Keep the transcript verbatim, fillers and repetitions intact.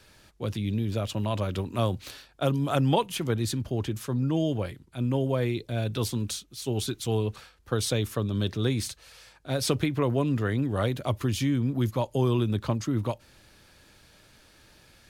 Whether you knew that or not, I don't know. Um, and much of it is imported from Norway, and Norway uh, doesn't source its oil per se from the Middle East. Uh, so people are wondering, right, I presume we've got oil in the country, we've got